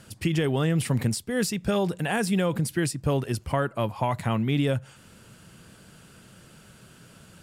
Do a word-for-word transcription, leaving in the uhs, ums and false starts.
P J Williams from Conspiracy Pilled. And as you know, Conspiracy Pilled is part of Hawkhound Media.